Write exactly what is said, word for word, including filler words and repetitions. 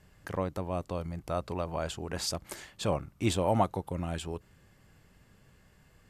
integroitavaa toimintaa tulevaisuudessa. Se on iso oma kokonaisuus.